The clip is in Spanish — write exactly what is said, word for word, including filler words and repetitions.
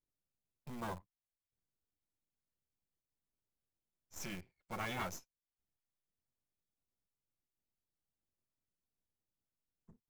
No, sí, por ahí vas.